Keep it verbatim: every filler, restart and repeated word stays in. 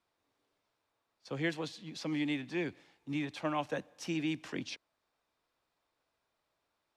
So here's what you, some of you need to do. You need to turn off that T V preacher.